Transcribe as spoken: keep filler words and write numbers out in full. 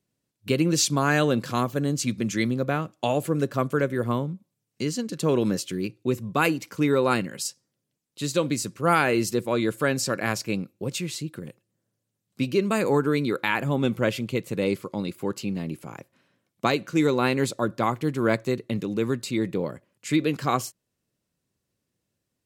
Getting the smile and confidence you've been dreaming about, all from the comfort of your home, isn't a total mystery with Byte clear aligners. Just don't be surprised if all your friends start asking, what's your secret? Begin by ordering your at-home impression kit today for only fourteen ninety-five dollars. Byte clear aligners are doctor-directed and delivered to your door. Treatment costs